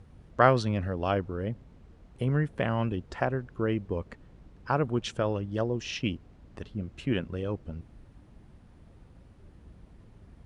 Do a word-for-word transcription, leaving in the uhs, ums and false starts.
Browsing in her library, Amory found a tattered gray book, out of which fell a yellow sheet that he impudently opened.